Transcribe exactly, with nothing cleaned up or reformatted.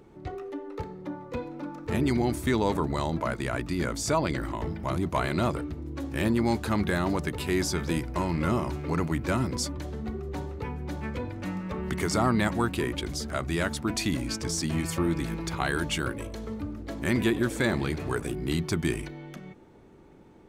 And you won't feel overwhelmed by the idea of selling your home while you buy another. And you won't come down with a case of the, oh no, what have we done? Because our network agents have the expertise to see you through the entire journey and get your family where they need to be.